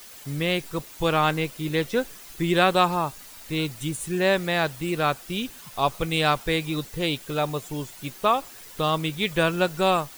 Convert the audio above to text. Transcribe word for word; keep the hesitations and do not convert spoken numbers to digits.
में इक पराने किले च फिरा दा हा ते जिसलै में अद्धी राती अपने आपै गी उत्थै इक्कला मसूस कीता तां मिगी डर लग्गा।